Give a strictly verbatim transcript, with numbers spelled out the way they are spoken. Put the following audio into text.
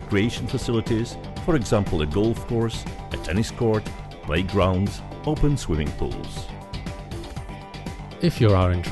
recreation facilities, for example a golf course, a tennis court, playgrounds, open swimming pools. If you are interested